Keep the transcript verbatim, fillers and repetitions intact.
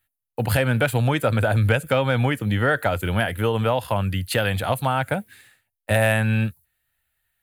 op een gegeven moment best wel moeite had met uit mijn bed komen en moeite om die workout te doen. Maar ja, ik wilde hem wel gewoon die challenge afmaken. En